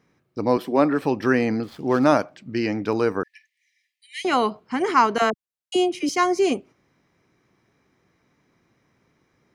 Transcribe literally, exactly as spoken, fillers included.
The most wonderful dreams were not being delivered. 我们有很好的心去相信